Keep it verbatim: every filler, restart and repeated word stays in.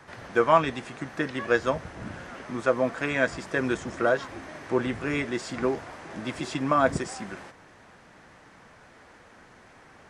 Devant les difficultés de livraison, nous avons créé un système de soufflage pour livrer les silos difficilement accessibles.